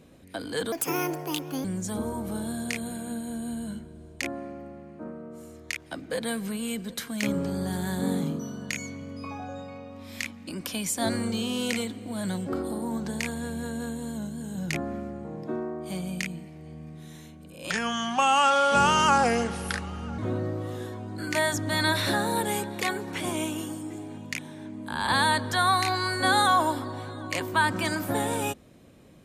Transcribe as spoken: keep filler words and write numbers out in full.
A little time to think things over. I better read between the lines, in case I need it when I'm colder. Hey. In my life, there's been a heartache and pain. I don't know if I can face